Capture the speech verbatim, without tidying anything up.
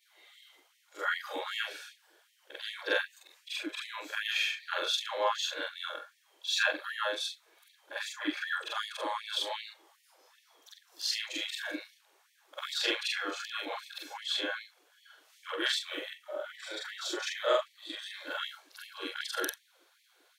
very cool name. I think that shooting on fish out of still watching and uh, setting my eyes. Thanks for your time on this one. C M G ten. Uh, same materials for like one fifty-four C M. But recently, uh, searching it up using uh, I believe I started